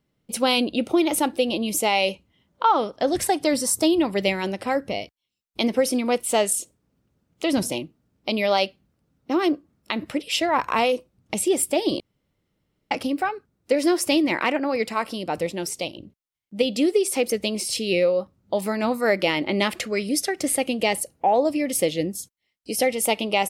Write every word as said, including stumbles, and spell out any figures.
It's when you point at something and you say, oh, it looks like there's a stain over there on the carpet. And the person you're with says, there's no stain. And you're like, no, I'm I'm pretty sure I, I, I see a stain. That came from? There's no stain there. I don't know what you're talking about. There's no stain. They do these types of things to you over and over again, enough to where you start to second guess all of your decisions. You start to second guess